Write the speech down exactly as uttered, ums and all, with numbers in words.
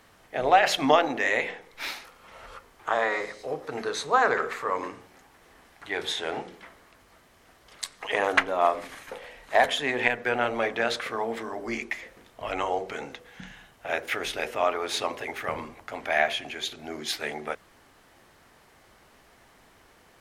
And last Monday, I opened this letter from Gibson, and um, actually it had been on my desk for over a week, unopened. At first I thought it was something from Compassion, just a news thing, but